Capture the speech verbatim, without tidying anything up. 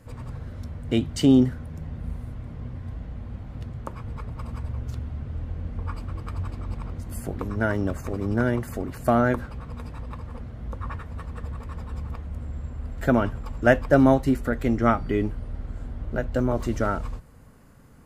eighteen, forty-nine, no forty-nine, forty-five. Come on, let the multi frickin' drop, dude. Let the multi drop.